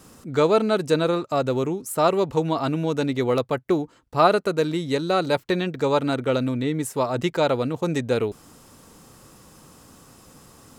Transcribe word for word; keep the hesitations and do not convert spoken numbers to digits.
Governor general ಆದವರು ಸಾರ್ವಭೌಮ ಅನುಮೋದನೆಗೆ ಒಳಪಟ್ಟು ಭಾರತದಲ್ಲಿ ಎಲ್ಲಾ ಲೆಫ್ಟನೆಂಟ್ ಗವರ್ನರ್ಗಳನ್ನು ನೇಮಿಸುವ ಅಧಿಕಾರವನ್ನು ಹೊಂದಿದ್ದರು.